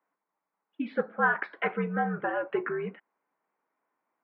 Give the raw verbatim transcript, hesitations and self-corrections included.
He supplexed every member of the group.